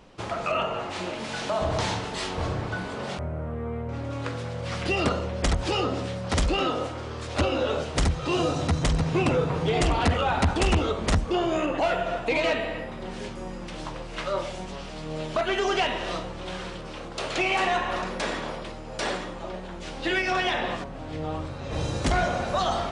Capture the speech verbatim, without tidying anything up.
Tinggal Jan. Bantu tunggu Jan. Tinggal Jan. Sini kau Jan.